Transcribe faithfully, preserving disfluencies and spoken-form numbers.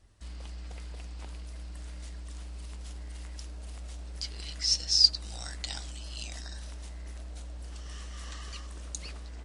to exist more down here.